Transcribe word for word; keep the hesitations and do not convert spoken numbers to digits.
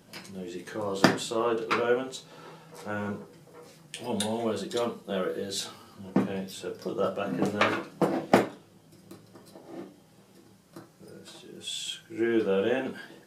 Nosy cars outside at the moment. Um, one more, where's it gone? There it is. Okay, so put that back in there. Let's just screw that in.